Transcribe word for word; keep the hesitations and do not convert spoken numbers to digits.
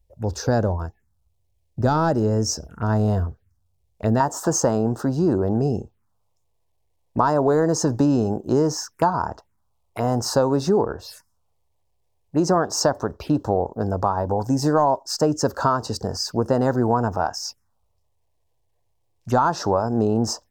will tread on. God is I am. And that's the same for you and me. My awareness of being is God, and so is yours. These aren't separate people in the Bible. These are all states of consciousness within every one of us. Joshua means